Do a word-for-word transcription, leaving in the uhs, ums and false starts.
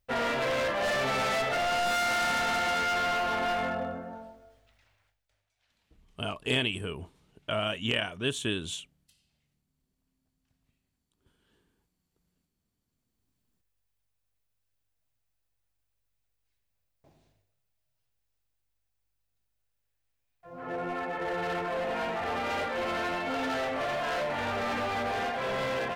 Well, anywho, uh, yeah, this is